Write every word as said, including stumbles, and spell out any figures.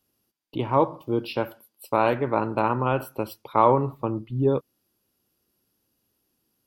Die Hauptwirtschaftszweige waren damals das Brauen von Bier